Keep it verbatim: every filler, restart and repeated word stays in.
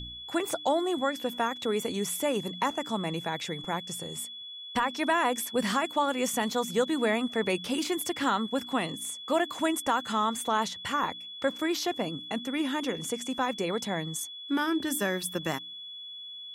Quince only works with factories that use safe and ethical manufacturing practices. Pack your bags with high-quality essentials you'll be wearing for vacations to come with Quince. Go to quince.com slash pack for free shipping and three sixty-five day returns. Mom deserves the best.